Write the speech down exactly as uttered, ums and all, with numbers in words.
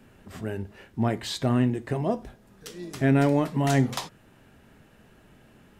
friend Mike Stein to come up, and I want my